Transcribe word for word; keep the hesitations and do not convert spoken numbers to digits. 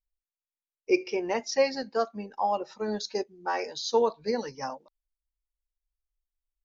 Ik kin net sizze dat myn âlde freonskippen my in soad wille jouwe.